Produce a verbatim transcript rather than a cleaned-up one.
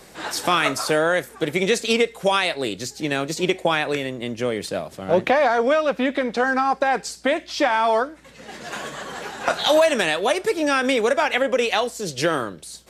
It's fine, sir, if, but if you can just eat it quietly, just, you know, just eat it quietly and enjoy yourself, all right? Okay, I will if you can turn off that spit shower. Uh, oh, wait a minute. Why are you picking on me? What about everybody else's germs?